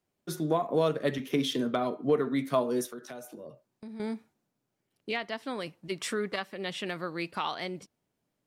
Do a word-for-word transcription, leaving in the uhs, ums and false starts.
there's a lot, a lot of education about what a recall is for Tesla. Mm-hmm. Yeah, definitely. The true definition of a recall. And